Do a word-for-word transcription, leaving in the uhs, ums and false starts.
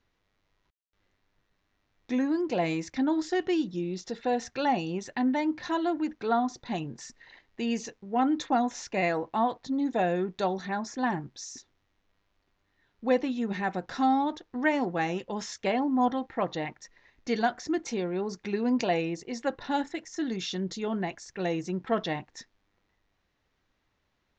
Glue and glaze can also be used to first glaze and then colour with glass paints these one twelfth scale Art Nouveau dollhouse lamps. Whether you have a card, railway or scale model project, Deluxe Materials Glue and Glaze is the perfect solution to your next glazing project.